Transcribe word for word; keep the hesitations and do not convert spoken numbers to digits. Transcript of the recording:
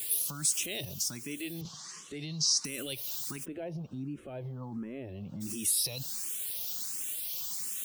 first chance. Like they didn't, they didn't stay. Like, like the guy's an eighty-five year old man, and, and he said,